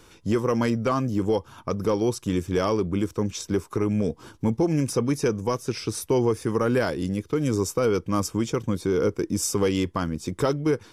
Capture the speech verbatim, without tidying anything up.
Евромайдан, его отголоски или филиалы были в том числе в Крыму. Мы помним события двадцать шестого февраля, и никто не заставит нас вычеркнуть это из своей памяти. Как бы